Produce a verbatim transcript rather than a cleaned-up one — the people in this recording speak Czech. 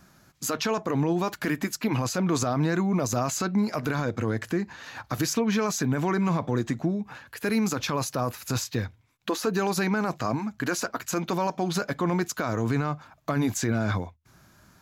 Začala promlouvat kritickým hlasem do záměrů na zásadní a drahé projekty a vysloužila si nevoli mnoha politiků, kterým začala stát v cestě. To se dělo zejména tam, kde se akcentovala pouze ekonomická rovina a nic jiného.